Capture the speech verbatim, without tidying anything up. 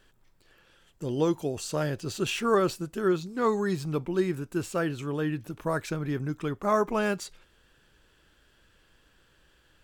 The local scientists assure us that there is no reason to believe that this site is related to the proximity of nuclear power plants.